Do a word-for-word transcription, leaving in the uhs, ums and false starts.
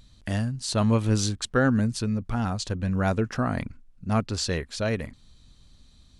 And some of his experiments in the past have been rather trying, not to say exciting.